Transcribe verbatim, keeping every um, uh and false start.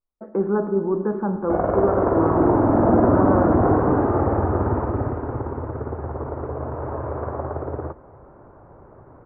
És l'atribut de Santa Úrsula de Colau, patrona de les bruixes.